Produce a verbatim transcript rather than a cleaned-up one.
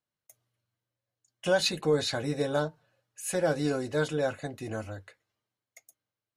Klasikoez ari dela, zera dio idazle argentinarrak.